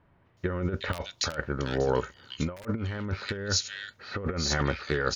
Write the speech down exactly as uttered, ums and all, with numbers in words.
During the top part of the world, Northern Hemisphere, Southern Hemisphere.